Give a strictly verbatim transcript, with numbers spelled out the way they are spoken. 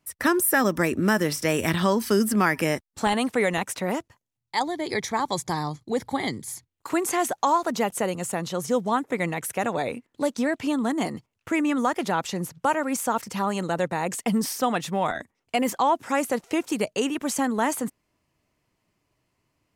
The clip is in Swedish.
Come celebrate Mother's Day at Whole Foods Market. Planning for your next trip? Elevate your travel style with Quince. Quince has all the jet-setting essentials you'll want for your next getaway, like European linen, premium luggage options, buttery soft Italian leather bags, and so much more. And is all priced at fifty to eighty percent less than...